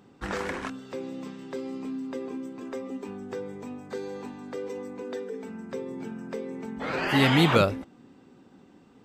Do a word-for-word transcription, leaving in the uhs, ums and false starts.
The amoeba.